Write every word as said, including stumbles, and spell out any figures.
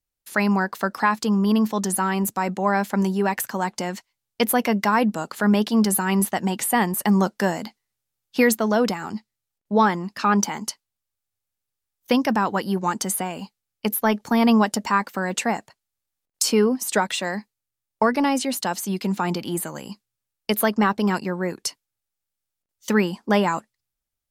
Framework for Crafting Meaningful Designs by Bora from the U X Collective. It's like a guidebook for making designs that make sense and look good. Here's the lowdown. one. Content. Think about what you want to say. It's like planning what to pack for a trip. two. Structure. Organize your stuff so you can find it easily. It's like mapping out your route. three. Layout.